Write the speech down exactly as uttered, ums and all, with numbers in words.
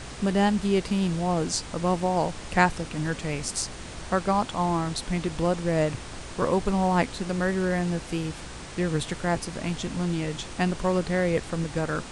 Madame Guillotine was, above all, Catholic in her tastes. Her gaunt arms, painted blood red, were open alike to the murderer and the thief, the aristocrats of ancient lineage, and the proletariat from the gutter.